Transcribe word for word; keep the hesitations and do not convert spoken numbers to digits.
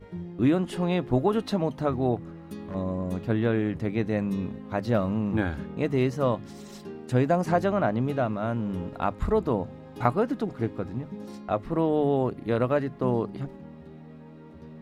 의원총회 보고조차 못하고 어, 결렬되게 된 과정에 네. 대해서 저희 당 사정은 아닙니다만 앞으로도 과거에도 좀 그랬거든요. 앞으로 여러 가지 또 협